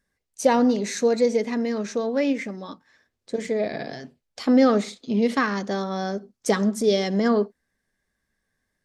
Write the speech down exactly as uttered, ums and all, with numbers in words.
教你说这些，他没有说为什么，就是他没有语法的讲解，没有